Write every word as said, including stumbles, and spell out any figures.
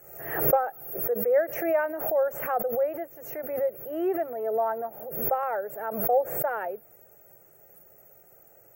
But the bare tree on the horse, how the weight is distributed evenly along the bars on both sides,